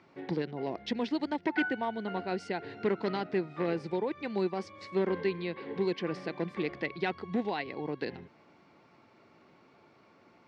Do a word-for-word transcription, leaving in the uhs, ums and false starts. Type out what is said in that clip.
вплинуло? Чи, можливо, навпаки, ти маму намагався переконати в зворотньому, і у вас в родині були через це конфлікти, як буває у родинах?